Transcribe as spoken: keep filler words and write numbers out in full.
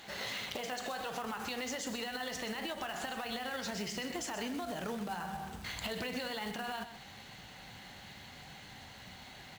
Estas cuatro formaciones se subirán al escenario para hacer bailar a los asistentes a ritmo de rumba. El precio de la entrada